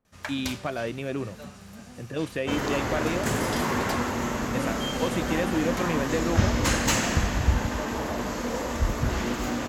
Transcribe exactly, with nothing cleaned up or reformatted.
y paladín nivel uno. Entonces usted ahí, de ahí para arriba. Exacto. O si quiere subir otro nivel de brujo.